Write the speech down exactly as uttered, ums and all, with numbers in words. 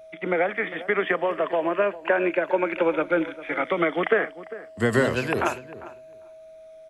Η μεγαλύτερη συσπήρωση από όλα τα κόμματα, πιάνει και ακόμα και το ογδόντα πέντε τοις εκατό. Με ακούτε? Βεβαίως.